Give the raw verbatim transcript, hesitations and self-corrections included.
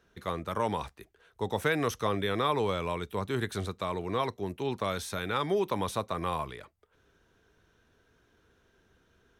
kanta romahti. Koko Fennoskandian alueella oli tuhatyhdeksänsataaluvun alkuun tultaessa enää muutama sata naalia.